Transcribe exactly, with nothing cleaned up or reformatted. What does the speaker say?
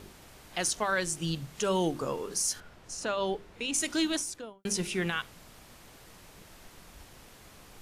as far as the dough goes. So basically with scones, if you're not